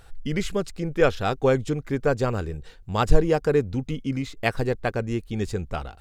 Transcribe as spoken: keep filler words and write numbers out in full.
ইলিশ মাছ কিনতে আসা কয়েকজন ক্রেতা জানালেন, মাঝারি আকারের দু'টি ইলিশ এক হাজার টাকা দিয়ে কিনেছেন তাঁরা